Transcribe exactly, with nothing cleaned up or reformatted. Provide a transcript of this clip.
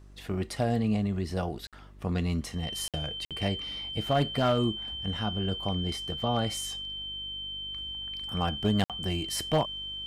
for returning any results from an internet search. Okay, if I go and have a look on this device and I bring up the spot